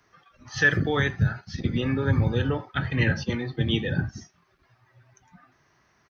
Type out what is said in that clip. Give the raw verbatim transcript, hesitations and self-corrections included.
Ser poeta, sirviendo de modelo a generaciones venideras.